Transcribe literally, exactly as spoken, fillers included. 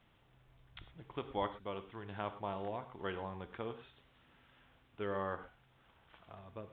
The cliff walk's about a three and a half mile walk right along the coast. There are uh, about